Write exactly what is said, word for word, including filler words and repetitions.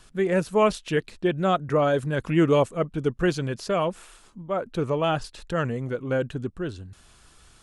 The izvostchik did not drive Nekhludoff up to the prison itself, but to the last turning that led to the prison.